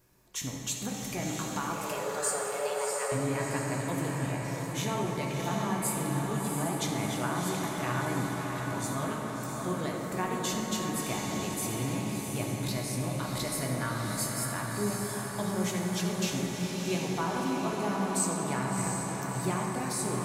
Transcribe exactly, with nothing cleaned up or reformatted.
Čtvrtkem a pátkem, to jsou dny, nějaká ovlivňuje žaludek, dvanáctý, buď mléčné žlázy a trávení. Pozor, podle tradiční čínské medicíny je v březnu a březen náhle se startuje ohrožen žlučník. Jeho pálovým orgánem jsou játra. Játra jsou